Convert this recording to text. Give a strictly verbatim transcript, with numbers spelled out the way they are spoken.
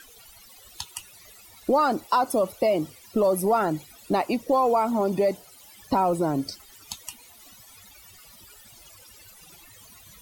one out of ten plus one na equal one hundred thousand.